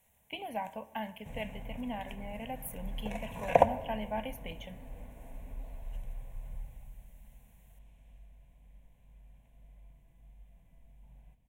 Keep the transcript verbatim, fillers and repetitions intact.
Viene usato anche per determinare le relazioni che intercorrono tra le varie specie.